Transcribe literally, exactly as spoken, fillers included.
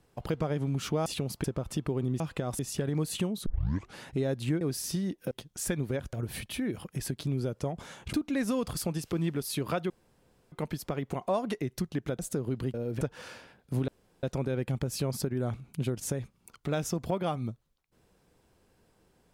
Alors préparez vos mouchoirs, c'est parti pour une émission car spéciale émotion et adieu et aussi euh, scène ouverte vers le futur et ce qui nous attend. Toutes les autres sont disponibles sur radio campus paris point org et toutes les plateformes rubriques euh, vous l'attendez avec impatience celui-là, je le sais. Place au programme.